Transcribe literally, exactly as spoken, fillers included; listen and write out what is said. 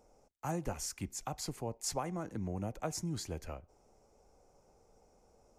All das gibt's ab sofort zweimal im Monat als Newsletter.